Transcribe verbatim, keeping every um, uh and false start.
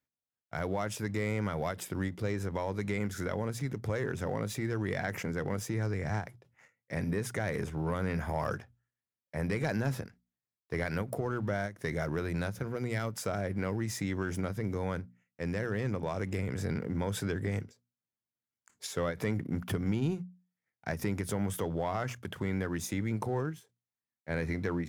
I watch the game. I watch the replays of all the games because I want to see the players. I want to see their reactions. I want to see how they act. And this guy is running hard. And they got nothing. They got no quarterback. They got really nothing from the outside, no receivers, nothing going. And they're in a lot of games, in most of their games. So I think, to me, I think it's almost a wash between their receiving cores. And I think their re-